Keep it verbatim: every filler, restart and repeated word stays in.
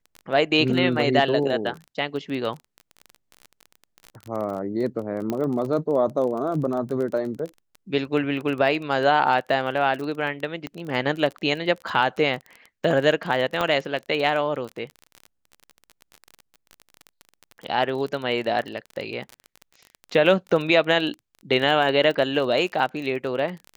भाई देखने में हम्म वही मजेदार तो। लग रहा था, चाहे कुछ भी कहो। हाँ ये तो है, मगर मजा तो आता होगा ना बनाते हुए टाइम पे। बिल्कुल बिल्कुल भाई, मजा आता है। मतलब आलू के परांठे में जितनी मेहनत लगती है ना, जब खाते हैं दर दर खा जाते हैं, और ऐसा लगता है यार और होते। यार वो तो मजेदार लगता ही है। चलो तुम भी अपना डिनर वगैरह कर लो भाई, काफी लेट हो रहा है।